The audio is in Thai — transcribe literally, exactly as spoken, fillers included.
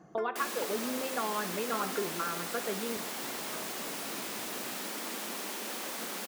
เพราะว่าถ้าเกิดว่ายิ่งไม่นอนไม่นอนตื่นมามันก็จะยิ่ง